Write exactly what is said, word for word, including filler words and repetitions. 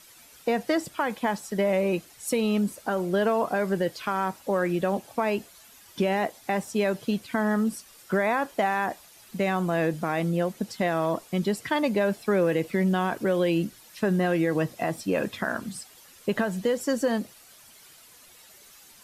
If this podcast today seems a little over the top or you don't quite get S E O key terms, grab that download by Neil Patel and just kind of go through it if you're not really familiar with S E O terms, because this isn't